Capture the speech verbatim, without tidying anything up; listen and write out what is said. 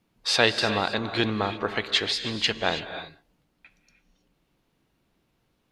Saitama and Gunma prefectures in Japan.